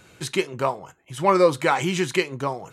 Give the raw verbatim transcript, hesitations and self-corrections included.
Just getting going. He's one of those guys. He's just getting going.